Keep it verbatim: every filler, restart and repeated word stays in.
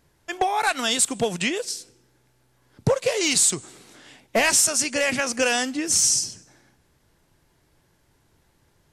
embora, não é isso que o povo diz? Por que isso? Essas igrejas grandes